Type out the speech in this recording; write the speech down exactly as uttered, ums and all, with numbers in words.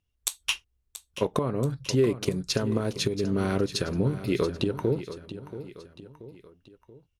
Okono tye i kin cam ma Acholi maro camo i odiko.